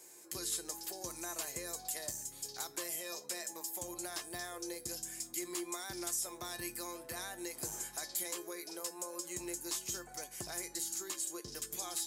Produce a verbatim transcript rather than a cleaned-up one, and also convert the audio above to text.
Pushing a Ford, not a Hellcat. I been held back before, not now, nigga. Give me mine, now somebody gon' die, nigga. I can't wait no more, you niggas trippin'. I hit the streets with the posture.